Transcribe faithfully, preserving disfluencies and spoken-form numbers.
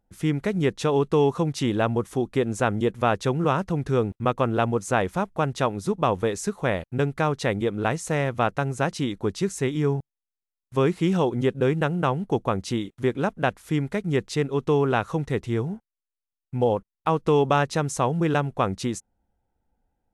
Phim cách nhiệt cho ô tô không chỉ là một phụ kiện giảm nhiệt và chống lóa thông thường, mà còn là một giải pháp quan trọng giúp bảo vệ sức khỏe, nâng cao trải nghiệm lái xe và tăng giá trị của chiếc xe yêu. Với khí hậu nhiệt đới nắng nóng của Quảng Trị, việc lắp đặt phim cách nhiệt trên ô tô là không thể thiếu. một. Auto ba sáu lăm Quảng Trị.